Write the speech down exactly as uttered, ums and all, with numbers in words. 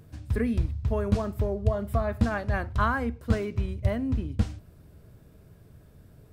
three point one four one five nine and I play the N D.